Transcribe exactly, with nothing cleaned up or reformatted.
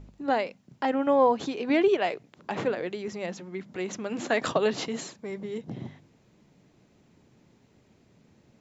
like I don't know he really like I feel like really use me as a replacement psychologist maybe